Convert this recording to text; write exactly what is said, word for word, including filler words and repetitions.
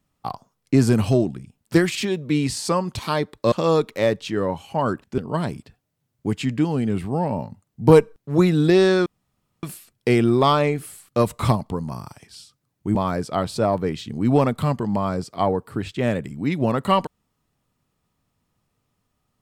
isn't holy. There should be some type of tug at your heart that's right. What you're doing is wrong. But we live a life of compromise. We compromise our salvation. We want to compromise our Christianity. We want to compromise